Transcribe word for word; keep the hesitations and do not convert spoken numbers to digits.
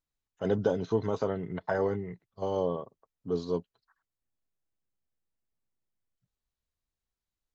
فنبدأ نشوف مثلا إن حيوان اه بالظبط.